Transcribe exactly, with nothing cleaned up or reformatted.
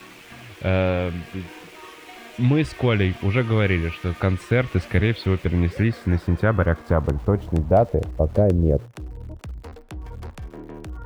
Э, мы с Колей уже говорили, что концерты, скорее всего, перенеслись на сентябрь-октябрь. Точной даты пока нет.